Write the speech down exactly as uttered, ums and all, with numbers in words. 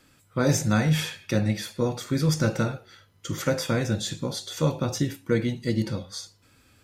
ResKnife can export resource data to flat files and supports third-party plugin editors.